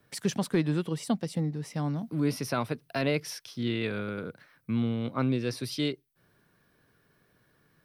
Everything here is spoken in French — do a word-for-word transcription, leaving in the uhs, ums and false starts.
Parce que je pense que les deux autres aussi sont passionnés d'océan, non ? Oui, c'est ça. En fait, Alex, qui est euh, mon, un de mes associés,